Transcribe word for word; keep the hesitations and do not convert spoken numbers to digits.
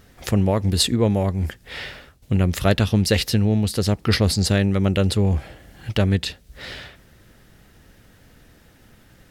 von morgen bis übermorgen. Und am Freitag um sechzehn Uhr muss das abgeschlossen sein, wenn man dann so damit